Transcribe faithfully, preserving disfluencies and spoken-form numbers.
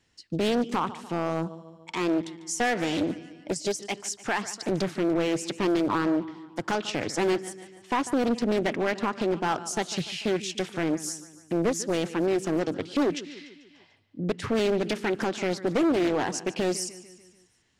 Being thoughtful and serving is just expressed in different ways depending on the cultures. And it's fascinating to me that we're talking about such a huge difference in this way. For me, it's a little bit huge between the different cultures within the U S, because